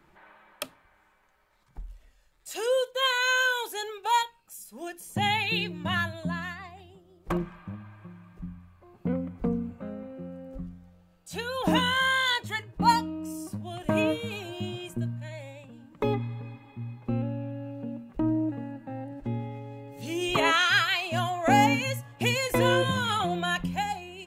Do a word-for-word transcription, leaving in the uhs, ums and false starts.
Two thousand bucks would save my life. Two hundred bucks would ease the pain. The I R S is on my case.